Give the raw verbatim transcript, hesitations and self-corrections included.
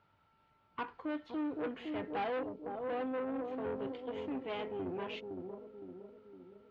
Abkürzungen und Verbauformungen von Begriffen werden maschinell